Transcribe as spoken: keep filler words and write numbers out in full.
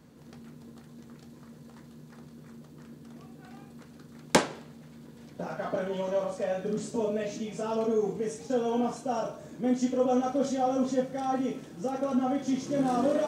Tak a první juniorské družstvo dnešních závodů vystřelilo na start. Menší problém na koši, ale už je v kádi. Základna vyčištěná, voda.